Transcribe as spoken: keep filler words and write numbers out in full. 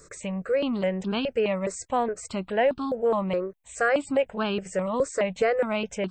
risks in Greenland may be a response to global warming. Seismic waves are also generated